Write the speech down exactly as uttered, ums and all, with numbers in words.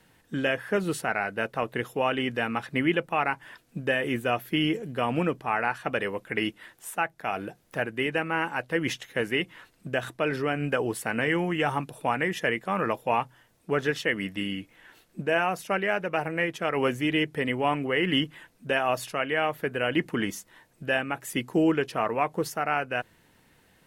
له ښځو سره د تاوتریخوالي د مخنیوي لپاره د اضافي ګامونو په اړه خبرې وکړي. سږکال تر دې دمه اته ویشت ښځې د خپل ژوند د اوسنیو یا هم پخوانیو شریکانو لخوا وژل شوي دي. د استرالیا د بهرنی چارو وزیر پینی وانګ ویلي د استرالیا فدرالي پولیس د مکسیکو له چارواکو سره د